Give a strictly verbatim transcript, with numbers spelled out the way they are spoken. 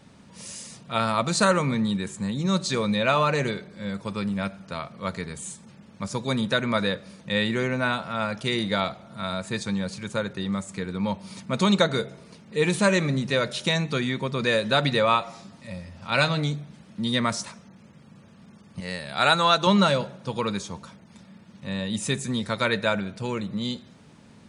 アブシャロムにですね、命を狙われることになったわけです。まあ、そこに至るまで、えー、いろいろな経緯が聖書には記されていますけれども、まあ、とにかくエルサレムにいては危険ということで、ダビデは、えー、荒野に逃げました。えー、荒野はどんなところでしょうか。えー、一節に書かれてある通りに、